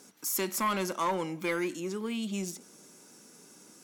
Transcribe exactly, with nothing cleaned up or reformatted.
sits on his own very easily. He's